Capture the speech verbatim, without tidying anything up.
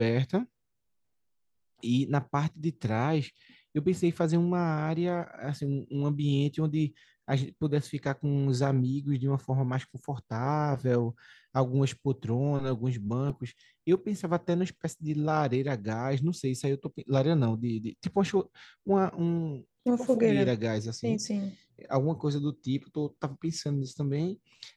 aberta. E na parte de trás, eu pensei em fazer uma área, assim, um ambiente onde a gente pudesse ficar com os amigos de uma forma mais confortável, algumas poltronas, alguns bancos. Eu pensava até numa espécie de lareira a gás, não sei, isso aí eu tô... Lareira não, de, de tipo uma, um, uma tipo fogueira a gás, assim. Sim, sim. Alguma coisa do tipo, tô, tava pensando nisso também.